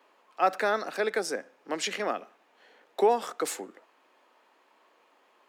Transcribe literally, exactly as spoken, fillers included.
עד כאן החלק הזה. ממשיכים הלאה. כוח כפול.